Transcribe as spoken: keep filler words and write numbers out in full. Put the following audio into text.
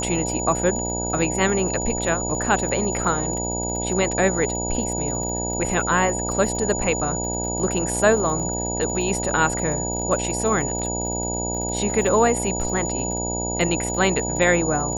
opportunity offered of examining a picture or cut of any kind, she went over it piecemeal, with her eyes close to the paper, looking so long that we used to ask her what she saw in it. She could always see plenty, and explained it very well.